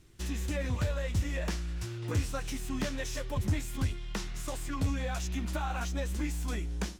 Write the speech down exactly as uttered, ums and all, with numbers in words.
Zniejú elégie, príznaky sú jemnejšie pod mysli, zosilňuje až kým táraš nezmysly.